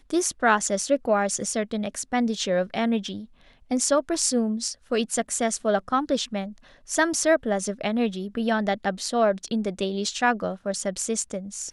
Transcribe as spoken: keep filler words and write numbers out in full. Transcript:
This process requires a certain expenditure of energy, and so presumes, for its successful accomplishment, some surplus of energy beyond that absorbed in the daily struggle for subsistence.